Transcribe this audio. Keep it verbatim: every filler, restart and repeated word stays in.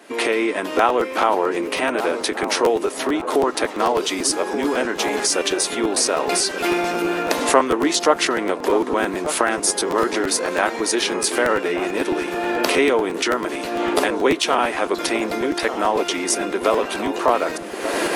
K and Ballard Power in Canada to control the three core technologies of new energy such as fuel cells. From the restructuring of Baudouin in France to mergers and acquisitions Faraday in Italy, K O in Germany, and Weichai have obtained new technologies and developed new products.